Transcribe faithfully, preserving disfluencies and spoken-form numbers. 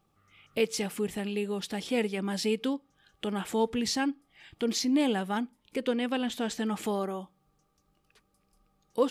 Έτσι, αφού ήρθαν λίγο στα χέρια μαζί του, τον αφόπλισαν, τον συνέλαβαν και τον έβαλαν στο ασθενοφόρο. Όσο